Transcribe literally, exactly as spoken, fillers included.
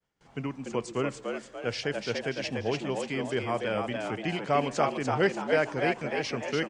Minuten vor zwölf der Chef der städtischen Heuchelhof GmbH, der Winfried Diel, kam und sagte, in Höchberg regnet es schon fürchterlich.